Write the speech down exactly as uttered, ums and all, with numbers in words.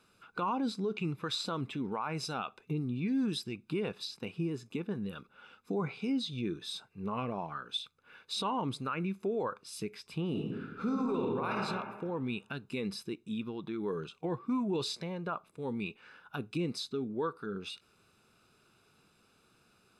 God is looking for some to rise up and use the gifts that He has given them for His use, not ours. Psalms ninety-four sixteen. Who will rise up for me against the evildoers? Or who will stand up for me against the workers